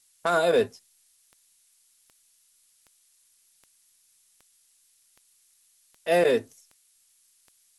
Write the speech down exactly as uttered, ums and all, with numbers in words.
Ha, evet. Evet.